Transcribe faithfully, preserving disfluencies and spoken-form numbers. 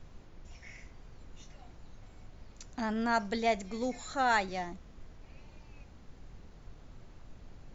она блядь глухая